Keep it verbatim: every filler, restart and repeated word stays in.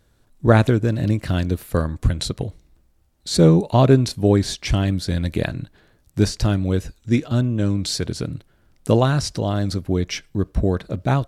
rather than any kind of firm principle. So Auden's voice chimes in again, this time with "the unknown citizen," the last lines of which report about